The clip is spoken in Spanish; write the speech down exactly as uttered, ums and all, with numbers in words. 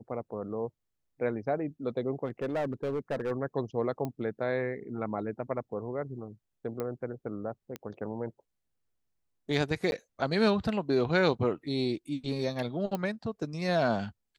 para poderlo realizar y lo tengo en cualquier lado, no tengo que cargar una consola completa de- en la maleta para poder jugar, sino simplemente en el celular en cualquier momento. Fíjate que a mí me gustan los videojuegos, pero y, y en algún momento tenía